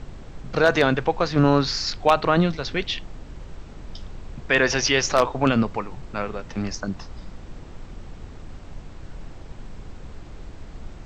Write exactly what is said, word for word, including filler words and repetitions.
relativamente poco, hace unos cuatro años la Switch, pero esa sí ha estado acumulando polvo, la verdad, en mi estante.